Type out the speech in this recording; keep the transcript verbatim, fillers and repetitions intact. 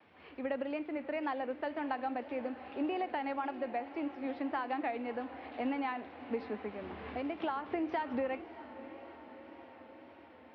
ഇവിടെ ബ്രില്യൻസിന് ഇത്രയും നല്ല റിസൾട്ട് ഉണ്ടാക്കാൻ പറ്റിയതും ഇന്ത്യയിലെ തന്നെ one of the best institutions ആകാൻ കഴിഞ്ഞതും എന്ന് ഞാൻ വിശ്വസിക്കുന്നു. എൻ്റെ ക്ലാസ് ഇൻചാർജ് ഡയറക്ടർ